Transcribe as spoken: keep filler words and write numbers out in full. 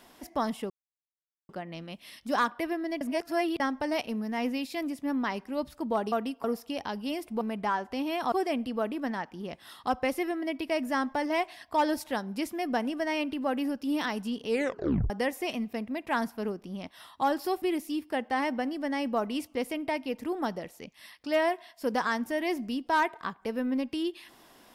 Response show करने में। जो एक्टिव इम्यूनिटी एग्जाम्पल है इम्यूनाइजेशन, जिसमें हम माइक्रोब्स को बॉडी बॉडी और उसके अगेंस्ट में डालते हैं और खुद एंटीबॉडी बनाती है। और पैसिव इम्यूनिटी का एग्जाम्पल है कोलोस्ट्रम, जिसमें बनी बनाई एंटीबॉडीज होती हैं, आईजीए मदर से इन्फेंट में ट्रांसफर होती हैं। ऑल्सो भी रिसीव करता है बनी बनाई बॉडीज प्लेसेंटा के थ्रू मदर से। Clear? So the answer is B part, active immunity.